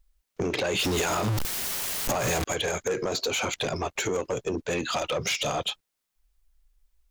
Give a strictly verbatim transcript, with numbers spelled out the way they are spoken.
Im gleichen Jahr war er bei der Weltmeisterschaft der Amateure in Belgrad am Start.